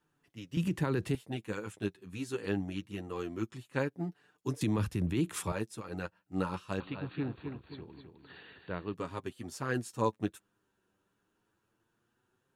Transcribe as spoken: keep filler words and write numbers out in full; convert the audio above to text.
Die digitale Technik eröffnet visuellen Medien neue Möglichkeiten und sie macht den Weg frei zu einer nachhaltigen Filmproduktion. Darüber habe ich im Science Talk mit